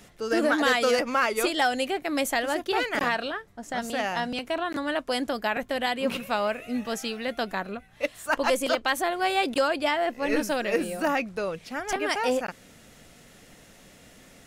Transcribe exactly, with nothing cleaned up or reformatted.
tu, desma tu, desmayo. tu desmayo. Sí, la única que me salva aquí es Carla. O sea, o a, mí, sea, a mí a Carla no me la pueden tocar este horario, por favor. Imposible tocarlo. Exacto. Porque si le pasa algo a ella, yo ya después no sobrevivo. Exacto. Chama, Chama ¿qué pasa? Eh,